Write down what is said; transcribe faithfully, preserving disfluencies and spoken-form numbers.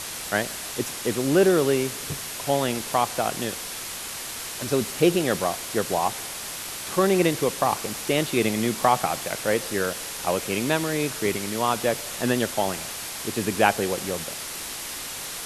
right? It's, it's literally calling proc.new. And so it's taking your, your block, turning it into a proc, instantiating a new proc object, right? So you're allocating memory, creating a new object, and then you're calling it, which is exactly what yield does.